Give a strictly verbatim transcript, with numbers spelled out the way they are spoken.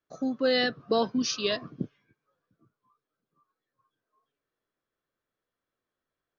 خوبه، باهوشیه